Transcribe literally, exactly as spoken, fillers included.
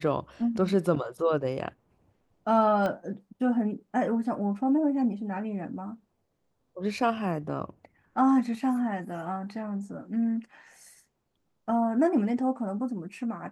种都是嗯，怎么做的呀？呃，就很，哎，我想我方便问一下你是哪里人吗？我是上海的。啊，是上海的啊，这样子，嗯，呃，那你们那头可能不怎么吃麻